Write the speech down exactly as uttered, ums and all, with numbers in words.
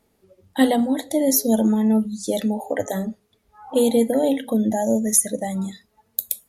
A la muerte de su hermano Guillermo Jordán, heredó el condado de Cerdaña.